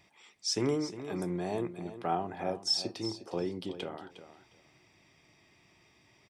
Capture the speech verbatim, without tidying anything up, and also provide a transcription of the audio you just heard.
Singing and a man in a brown hat sitting playing guitar.